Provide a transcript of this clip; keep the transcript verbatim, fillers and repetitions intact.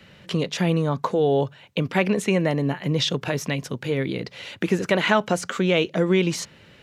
looking at training our core in pregnancy and then in that initial postnatal period, because it's going to help us create a really